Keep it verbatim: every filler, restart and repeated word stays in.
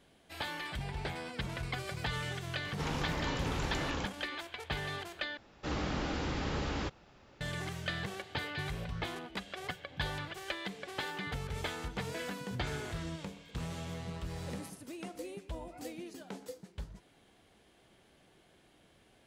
used to be a people pleaser.